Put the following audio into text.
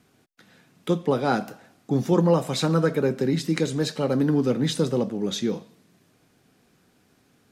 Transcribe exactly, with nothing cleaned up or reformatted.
Tot plegat conforma la façana de característiques més clarament modernistes de la població.